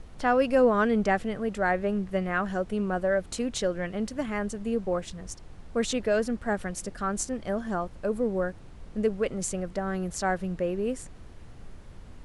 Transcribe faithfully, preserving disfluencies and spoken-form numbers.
Towie go on indefinitely driving the now healthy mother of two children into the hands of the abortionist, where she goes in preference to constant ill health, overwork, and the witnessing of dying and starving babies.